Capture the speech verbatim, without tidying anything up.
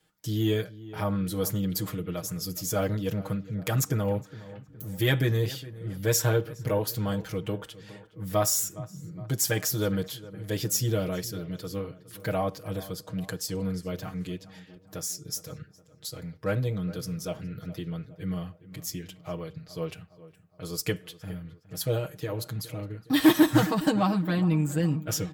die haben sowas nie dem Zufall überlassen. Also die sagen ihren Kunden ganz genau, wer bin ich, weshalb brauchst du mein Produkt, was bezweckst du damit, welche Ziele erreichst du damit. Also gerade alles, was Kommunikation und so weiter angeht, das ist dann sozusagen Branding und das sind Sachen, an denen man immer gezielt arbeiten sollte. Also es gibt, ähm, was war die Ausgangsfrage? Was macht Branding Sinn? Achso,